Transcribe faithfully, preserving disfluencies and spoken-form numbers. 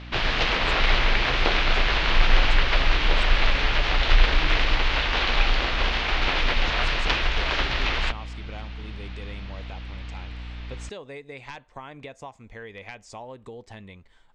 But I don't believe they did anymore at that point in time. But still, they, they had Prime, Getzlaf, and Perry. They had solid goaltending